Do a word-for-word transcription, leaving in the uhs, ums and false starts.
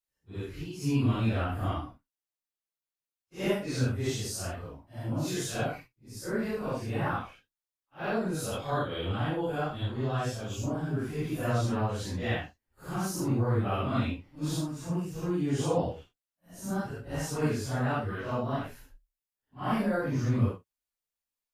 with P Z money dot com. Debt is a vicious cycle, and once you're stuck, it's very difficult to get out. I learned this the hard way when I woke up and realized I was one hundred fifty thousand dollars in debt, constantly worried about money, and was only twenty-three years old. That's not the best way to start out your adult life. My American dream of